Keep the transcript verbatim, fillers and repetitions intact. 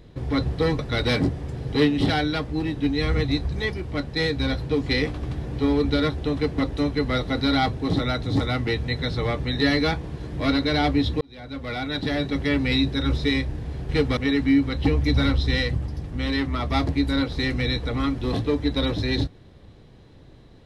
पत्तों का कदर। तो इंशाअल्लाह पूरी दुनिया में जितने भी पत्ते हैं दरख्तों के, तो उन दरख्तों के पत्तों के बकदर आपको सलात व सलाम भेजने का सवाब मिल जाएगा। और अगर आप इसको ज़्यादा बढ़ाना चाहें तो क्या मेरी तरफ से, कि मेरे बीवी बच्चों की तरफ से, मेरे माँ बाप की तरफ से, मेरे तमाम दोस्तों की तरफ से